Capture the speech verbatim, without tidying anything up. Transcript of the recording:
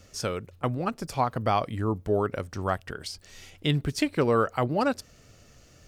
So I want to talk about your board of directors. In particular, I want to